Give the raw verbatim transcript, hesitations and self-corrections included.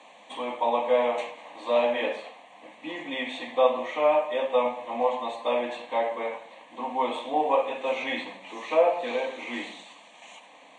свою полагаю за овец. В Библии всегда душа, это можно ставить как бы другое слово, это жизнь. Душа-жизнь.